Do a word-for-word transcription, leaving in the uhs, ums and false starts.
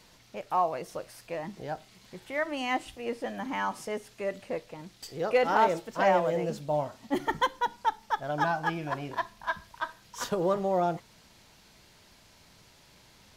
It always looks good. Yep. If Jeremy Ashby is in the house, it's good cooking. Yep. Good I hospitality. Am, I am in this barn. And I'm not leaving either. So one more on.